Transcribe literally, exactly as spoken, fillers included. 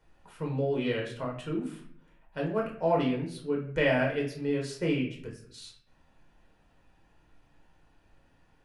from Molière's Tartuffe, and what audience would bear its mere stage business?